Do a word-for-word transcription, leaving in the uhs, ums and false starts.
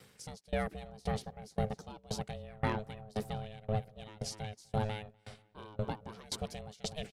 since the European Listers, but basically the club was like a year-round thing. It was affiliated with the United States Swimming. Um, but the high school team was just, if